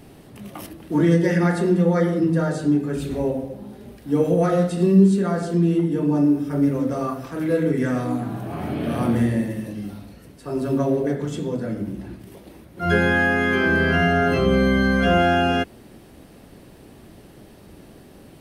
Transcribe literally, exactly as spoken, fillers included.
우리에게 행하신 여호와의 인자하심이 크시고 여호와의 진실하심이 영원하미로다. 할렐루야. 아멘. 찬송가 오백구십오 장입니다.